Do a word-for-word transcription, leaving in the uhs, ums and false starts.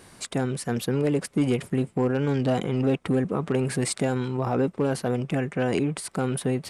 System Samsung Galaxy Z Flip four run on the Android twelve operating system. Wahabe Pura seventy Ultra. It comes with